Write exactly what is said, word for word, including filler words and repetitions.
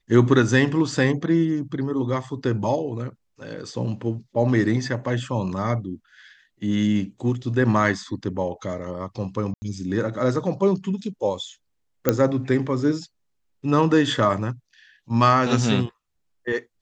Eu, por exemplo, sempre, em primeiro lugar, futebol, né? É, sou um pouco palmeirense apaixonado e curto demais futebol, cara. Acompanho o brasileiro, aliás, acompanho tudo que posso. Apesar do tempo, às vezes, não deixar, né? Mas, assim, Uhum.